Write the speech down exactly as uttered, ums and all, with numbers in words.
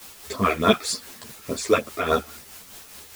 time lapse. If I select that,